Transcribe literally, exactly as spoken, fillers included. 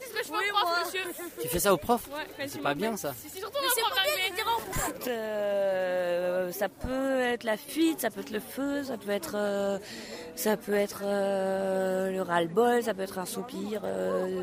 Tu fais ça au prof? Ouais, c'est pas bien ça. C'est surtout euh, ça peut être la fuite, ça peut être le feu, ça peut être, euh, ça peut être euh, le ras-le-bol, ça peut être un soupir. Euh,